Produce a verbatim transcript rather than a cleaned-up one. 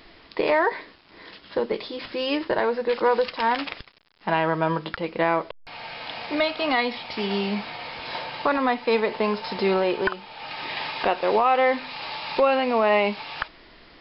there so that he sees that I was a good girl this time. And I remembered to take it out. Making iced tea. One of my favorite things to do lately. Got their water, boiling away.